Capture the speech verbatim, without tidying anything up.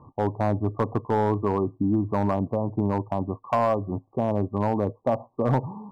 all kinds of protocols, or if you use online banking, all kinds of cards and scanners and all that stuff. So